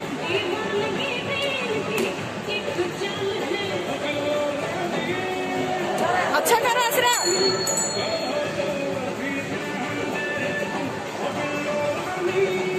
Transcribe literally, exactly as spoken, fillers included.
अच्छा करो असरा।